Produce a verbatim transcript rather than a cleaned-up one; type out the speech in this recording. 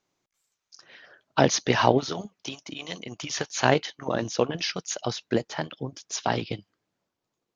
Als Behausung dient ihnen in dieser Zeit nur ein Sonnenschutz aus Blättern und Zweigen.